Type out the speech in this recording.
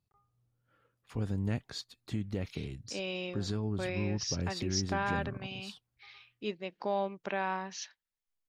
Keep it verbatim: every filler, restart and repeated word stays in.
For the next two decades, eh, Brazil was pues, ruled by a series of generals. Y de compras